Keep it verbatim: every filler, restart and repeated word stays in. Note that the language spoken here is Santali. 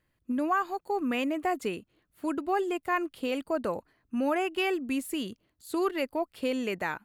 ᱱᱚᱣᱟ ᱦᱚᱸᱠᱚ ᱢᱮᱱ ᱮᱫᱟ ᱡᱮ ᱯᱷᱩᱴᱵᱚᱞ ᱞᱮᱠᱟᱱ ᱠᱷᱮᱞ ᱠᱚᱫᱚ ᱢᱚᱬᱮ ᱜᱮᱞ ᱵᱤᱥᱤ ᱥᱩᱨ ᱨᱮᱠᱚ ᱠᱷᱮᱞ ᱞᱮᱫᱟ ᱾